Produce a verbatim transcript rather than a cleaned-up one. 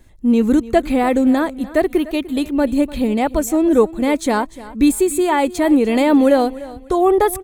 निवृत्त खेळाडूंना इतर क्रिकेट लीगमध्ये खेळण्यापासून रोखण्याच्या बी सी सी आयच्या निर्णयामुळं तोंडच